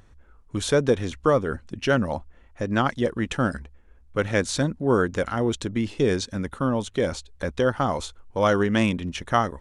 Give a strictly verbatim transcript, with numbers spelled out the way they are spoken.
who said that his brother, the general, had not yet returned, but had sent word that I was to be his and the colonel's guest at their house while I remained in Chicago.